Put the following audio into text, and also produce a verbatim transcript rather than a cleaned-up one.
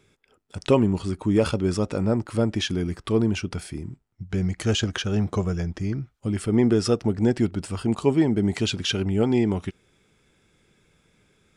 אטומים הוחזקו יחד בעזרת ענן קוונטי של אלקטרונים משותפים, במקרה של קשרים קוולנטיים, או לפעמים בעזרת מגנטיות בטווחים קרובים, במקרה של קשרים איוניים או